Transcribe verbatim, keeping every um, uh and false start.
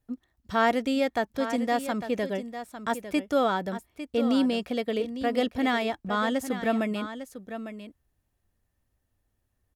ഭാരതീയ തത്ത്വചിന്താസംഹിതകൾ, അസ്തിത്വവാദം എന്നീ മേഖലകളിൽ പ്രഗല്ഭനായ ബാലസുബ്രഹ്മണ്യൻ